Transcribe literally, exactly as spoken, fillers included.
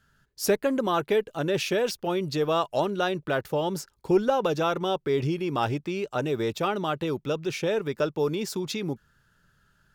second market અને SharesPoint જેવા online platforms ખુલ્લા બજારમાં પેઢીની માહિતી અને વેચાણ માટે ઉપલબ્ધ શેર વિકલ્પોની સૂચિ મૂક